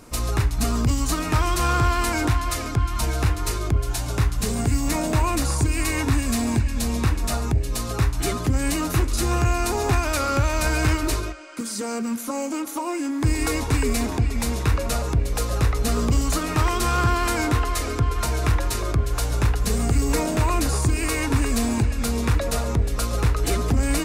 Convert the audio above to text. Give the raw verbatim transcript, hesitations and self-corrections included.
I've been falling for you, maybe. I'm losing my mind. You don't wanna see me. You're playing